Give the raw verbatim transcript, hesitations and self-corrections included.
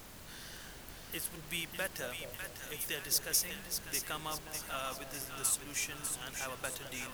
It would be better if they're discussing, they come up uh, with the, the solution and have a better deal.